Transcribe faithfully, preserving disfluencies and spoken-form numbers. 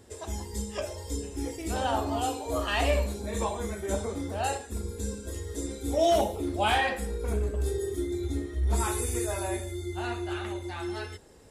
đó là một Ngũ Hải. Đấy bóng thì mình được. Đấy. Ngũ Huệ. Là hạt cái gì là này? À, tám một tám hạt.